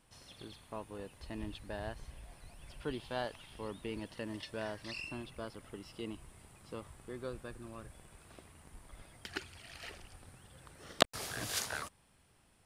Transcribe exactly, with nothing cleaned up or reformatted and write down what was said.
This is probably a ten inch bass. It's pretty fat for being a ten inch bass. Most ten inch bass are pretty skinny. So here it goes back in the water.